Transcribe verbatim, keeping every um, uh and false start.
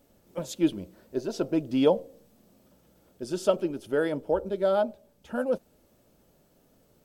excuse me, is this a big deal? Is this something that's very important to God? Turn with